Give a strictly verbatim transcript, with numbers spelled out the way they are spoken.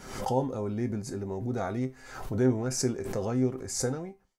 الارقام او الليبلز اللي موجوده عليه، وده بيمثل التغير السنوي.